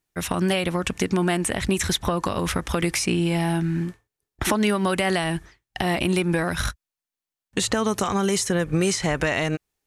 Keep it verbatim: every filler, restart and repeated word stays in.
Van nee, er wordt op dit moment echt niet gesproken over productie um, van nieuwe modellen uh, in Limburg. Dus stel dat de analisten het mis hebben en